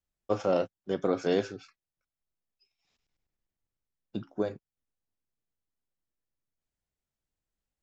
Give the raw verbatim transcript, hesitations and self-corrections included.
cosas, de procesos. Y cuen-